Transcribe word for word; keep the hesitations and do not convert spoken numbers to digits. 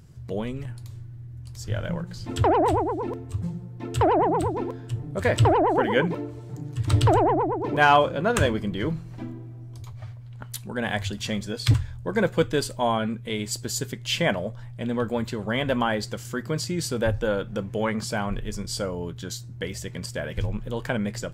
Boing. See how that works. Okay, pretty good. Now, another thing we can do, we're going to actually change this. We're going to put this on a specific channel, and then we're going to randomize the frequency so that the, the boing sound isn't so just basic and static. It'll, it'll kind of mix up